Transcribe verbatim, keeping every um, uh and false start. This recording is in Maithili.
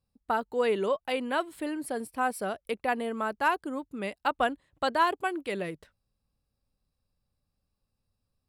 पाकोएलो एहि नव फिल्म संस्थासँ एकटा निर्माताक रूपमे अपन पदार्पण कयलथि।